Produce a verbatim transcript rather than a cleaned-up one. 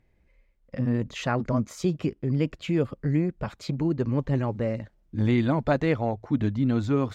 Euh, Charles Dantzig, une lecture lue par Thibaut de Montalembert. Les lampadaires en cou de dinosaures